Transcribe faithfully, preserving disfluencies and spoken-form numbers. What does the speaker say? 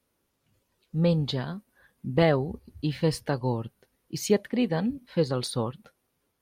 Menja, beu i fes-te gord, i si et criden, fes el sord.